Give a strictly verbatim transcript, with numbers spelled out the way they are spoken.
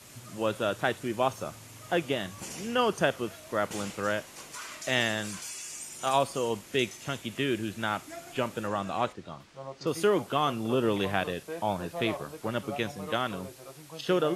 was uh, Tai Tuivasa. Again, no type of grappling threat, and also a big chunky dude who's not jumping around the octagon. So Ciryl Gane literally had it all in his favor. Went up against Ngannou, showed a